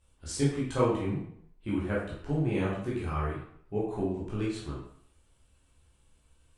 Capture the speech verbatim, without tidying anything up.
I simply told him he would have to pull me out of the gharry or call the policeman.